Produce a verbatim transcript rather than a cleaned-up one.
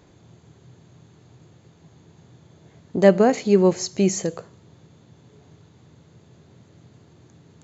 добавь его в список